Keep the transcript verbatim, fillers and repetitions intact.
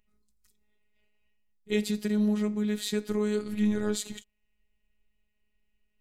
Эти три мужа были все трое в генеральских